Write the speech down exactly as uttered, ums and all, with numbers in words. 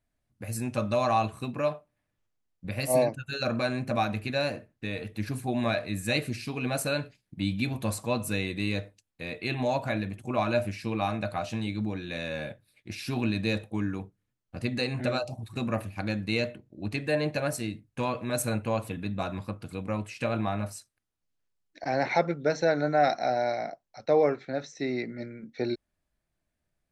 بحيث ان انت تدور على الخبره، بحيث ان انت اه. تقدر بقى ان انت بعد كده ت- تشوف هما ازاي في الشغل مثلا بيجيبوا تاسكات زي ديت، آه، ايه المواقع اللي بيدخلوا عليها في الشغل عندك عشان يجيبوا ال- الشغل ديت كله. فتبدأ ان انت بقى مم. تاخد خبرة في الحاجات ديت، وتبدأ ان انت مثلا تقعد مثلا تقعد في البيت بعد ما خدت خبرة وتشتغل مع نفسك. انا حابب مثلا ان انا آه، اطور في نفسي من في